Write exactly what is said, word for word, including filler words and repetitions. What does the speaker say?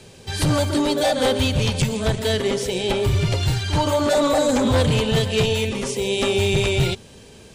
सुनो तुम्हें दादा दीदी जुहार करे से कोरोना महामारी लगे से।